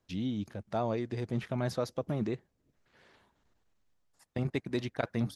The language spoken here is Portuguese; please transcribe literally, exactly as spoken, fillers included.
dica, tal, aí de repente fica mais fácil para aprender. Sem ter que dedicar tempo